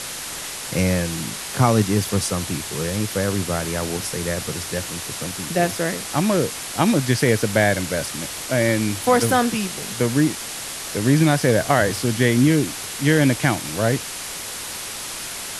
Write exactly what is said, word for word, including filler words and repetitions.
And college is for some people. It ain't for everybody, I will say that, but it's definitely for some people. That's right. I'm a, I'm gonna just say it's a bad investment. And for the, some people. The re, the reason I say that, all right, so Jane, you you're an accountant, right?